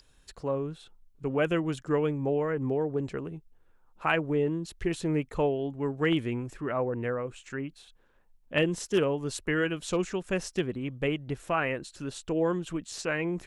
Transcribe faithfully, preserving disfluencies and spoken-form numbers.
close. The weather was growing more and more winterly. High winds, piercingly cold, were raving through our narrow streets, and still the spirit of social festivity bade defiance to the storms which sang